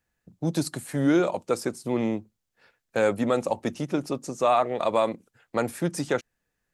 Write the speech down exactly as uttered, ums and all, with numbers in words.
gutes Gefühl, ob das jetzt nun, äh, wie man es auch betitelt sozusagen, aber man fühlt sich ja